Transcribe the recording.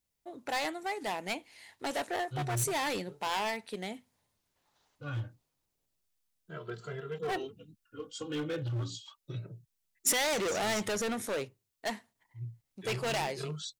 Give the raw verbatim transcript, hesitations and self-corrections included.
praia não vai dar, né? Mas dá pra, pra uhum. passear aí no parque, né? É, é o Beto Carreiro legal. Eu, eu sou meio medroso. Sério? Ah, então você não foi. Não tem eu, coragem. Eu,